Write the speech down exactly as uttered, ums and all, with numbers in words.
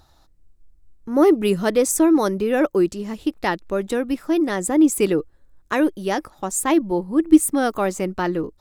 মই বৃহদেশ্বৰ মন্দিৰৰ ঐতিহাসিক তাৎপৰ্য্যৰ বিষয়ে নাজানিছিলো আৰু ইয়াক সঁচাই বহুত বিস্ময়কৰ যেন পালোঁ।